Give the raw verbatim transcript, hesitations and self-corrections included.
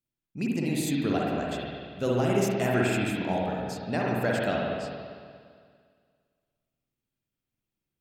Meet the new Superlight Collection, the lightest ever shoes from Allbirds, now in fresh colors.